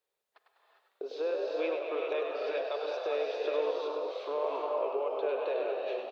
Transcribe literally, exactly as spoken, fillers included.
That will protect the upstairs roof from water damage.